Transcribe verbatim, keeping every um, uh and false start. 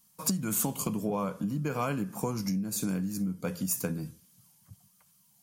Parti de centre droit libéral et proche du nationalisme pakistanais.